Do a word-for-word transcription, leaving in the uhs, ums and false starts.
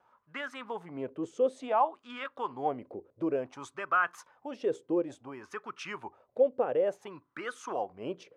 Desenvolvimento social e econômico. Durante os debates, os gestores do Executivo comparecem pessoalmente